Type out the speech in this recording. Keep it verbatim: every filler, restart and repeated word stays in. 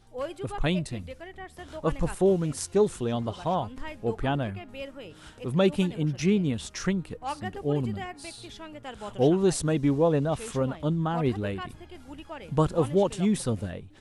of painting, of performing skillfully on the harp or piano, of making ingenious trinkets and ornaments. All this may be well enough for an unmarried lady, but of what use are they